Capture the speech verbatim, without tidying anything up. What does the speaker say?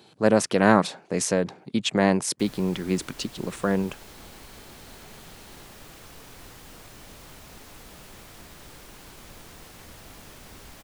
"Let us get out," they said, each man speaking to his particular friend.